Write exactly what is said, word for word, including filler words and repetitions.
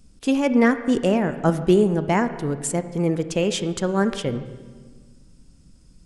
She had not the air of being about to accept an invitation to luncheon.